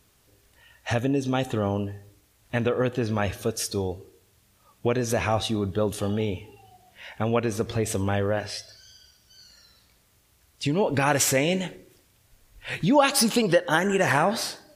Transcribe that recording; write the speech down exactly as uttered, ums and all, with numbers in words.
Heaven is my throne, and the earth is my footstool. What is the house you would build for me? And what is the place of my rest? Do you know what God is saying? You actually think that I need a house?